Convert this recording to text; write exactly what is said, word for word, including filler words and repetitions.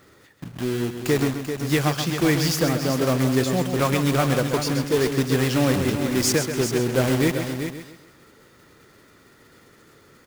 de quelle hiérarchie coexiste à l'intérieur de l'organisation entre l'organigramme et la proximité avec les dirigeants et les cercles d'arrivée.